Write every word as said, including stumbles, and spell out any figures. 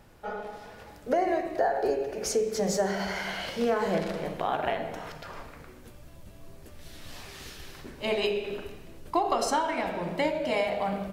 Venyttää pitkiksi itsensä ja helpompaa rentoutuu. Eli koko sarjan kun tekee, on